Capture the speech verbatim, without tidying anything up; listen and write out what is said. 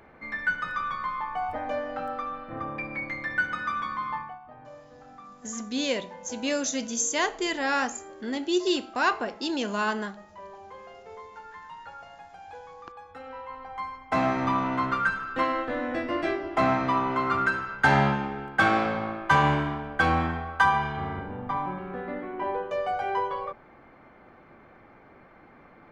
Сбер, тебе уже десятый раз. Набери папа и Милана.